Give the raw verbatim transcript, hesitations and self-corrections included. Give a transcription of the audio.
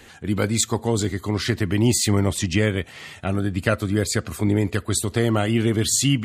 Ribadisco cose che conoscete benissimo, i nostri G R hanno dedicato diversi approfondimenti a questo tema, irreversibile.